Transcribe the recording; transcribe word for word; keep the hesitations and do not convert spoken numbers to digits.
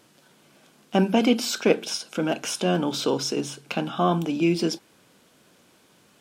Embedded scripts from external sources can harm the user's